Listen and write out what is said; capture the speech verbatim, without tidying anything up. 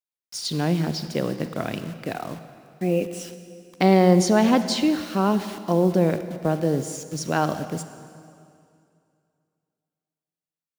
to know how to deal with a growing girl. Right. And so I had two half older brothers as well at this